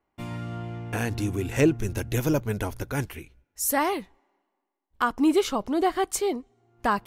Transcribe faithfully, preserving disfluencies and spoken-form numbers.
And he will help in the development of the country. Sir, আপনি যে স্বপ্ন দেখাচ্ছেন তা